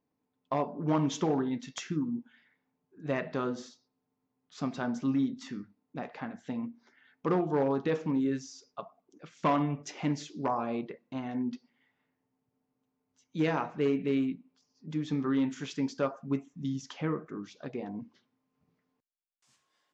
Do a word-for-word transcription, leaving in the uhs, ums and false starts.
uh, one story into two that does sometimes lead to that kind of thing. But overall, it definitely is a, a fun, tense ride, and yeah, they they do some very interesting stuff with these characters again.